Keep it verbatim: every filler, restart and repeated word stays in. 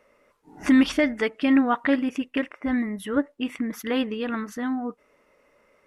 Temmekta-d dakken waqil i tikkelt tamenzut i temmeslay d yilemẓi ur d-tusi.